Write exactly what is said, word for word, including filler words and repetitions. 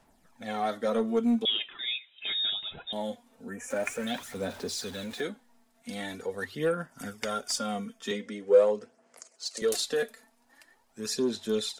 Now I've got a wooden block recess in it for that to sit into. And over here I've got some J B Weld steel stick. This is just